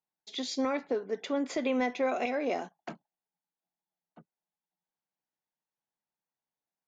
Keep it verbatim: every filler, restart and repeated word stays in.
It's just north of the Twin City metro area.